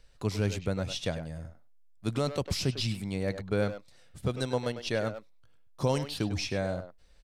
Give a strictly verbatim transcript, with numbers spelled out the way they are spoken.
tylko rzeźbę na ścianie. Wygląda to przedziwnie, jakby w pewnym momencie kończył się